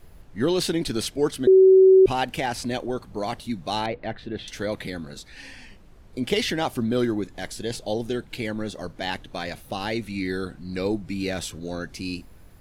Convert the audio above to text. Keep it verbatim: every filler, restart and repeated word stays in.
You're listening to the Sportsman Podcast Network, brought to you by Exodus Trail Cameras. In case you're not familiar with Exodus, all of their cameras are backed by a five-year, no B S warranty.